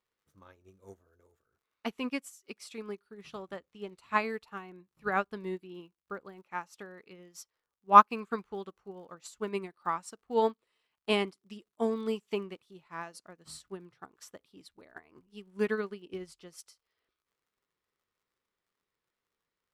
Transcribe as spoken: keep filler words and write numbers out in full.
mining over and over. I think it's extremely crucial that the entire time throughout the movie, Burt Lancaster is walking from pool to pool or swimming across a pool, and the only thing that he has are the swim trunks that he's wearing. He literally is just